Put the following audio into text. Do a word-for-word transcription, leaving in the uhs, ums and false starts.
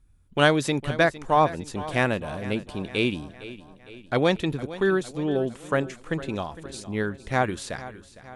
When I was in Quebec province in Canada in eighteen eighty, I went into the queerest little old French printing office near Tadoussac.